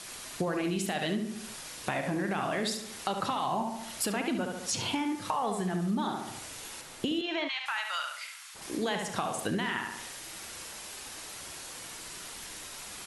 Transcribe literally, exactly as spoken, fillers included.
four ninety-seven, five hundred dollars a call. So if I can book ten calls in a month, even if I book less calls than that,